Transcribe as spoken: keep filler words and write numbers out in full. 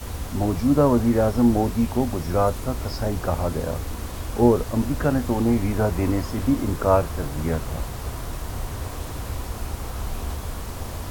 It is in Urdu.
موجودہ وزیر اعظم مودی کو گجرات کا کسائی کہا گیا اور امریکہ نے تو انہیں ویزا دینے سے بھی انکار کر دیا تھا۔